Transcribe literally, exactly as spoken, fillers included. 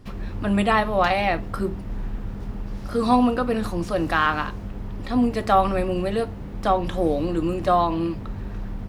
มันไม่ได้เพราะว่าแอบคือคือห้องมันก็เป็นของส่วนกลางอะถ้ามึงจะจองทำไมมึงไม่เลือกจองโถงหรือมึงจอง